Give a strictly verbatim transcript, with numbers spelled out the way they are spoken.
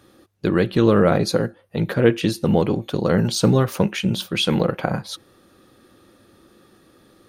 The regularizer encourages the model to learn similar functions for similar tasks.